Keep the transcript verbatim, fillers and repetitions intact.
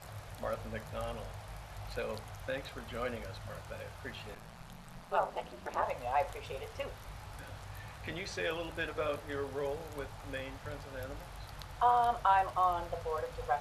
Martha McDonald. So thanks for joining us, Martha. I appreciate it. Well, thank you for having me. I appreciate it too. Can you say a little bit about your role with Maine Friends of Animals? Um, I'm on the board of directors